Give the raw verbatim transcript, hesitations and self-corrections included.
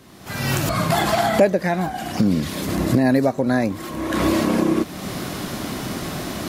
tới từ khăn á nè này bà con này